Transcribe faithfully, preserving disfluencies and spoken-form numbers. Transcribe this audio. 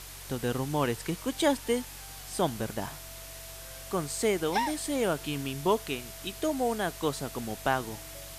de rumores que escuchaste son verdad. Concedo un deseo a quien me invoque y tomo una cosa como pago.